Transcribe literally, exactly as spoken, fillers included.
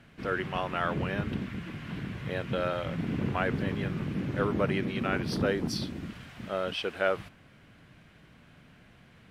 thirty mile an hour wind. And uh, in my opinion, everybody in the United States uh, should have